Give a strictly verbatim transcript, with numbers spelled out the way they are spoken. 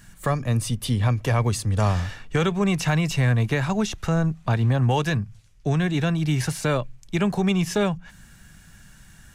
from 엔시티 함께하고 있습니다. 여러분이 잔이 재현에게 하고 싶은 말이면 뭐든 오늘 이런 일이 있었어요. 이런 고민이 있어요.